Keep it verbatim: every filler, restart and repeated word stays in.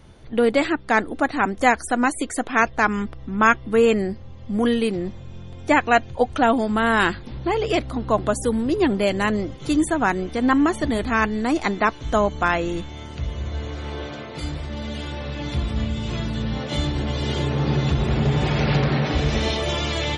โดยได้รับการอุปถัมภ์จากสมาชิกสภาต่ำมาร์คเวนมุลลินจากรัฐโอคลาโฮมารายละเอียดของกองประชุมมีหยังแดนั้นจิงสวรรค์จะนํามาเสนอทานในอันดับต่อไป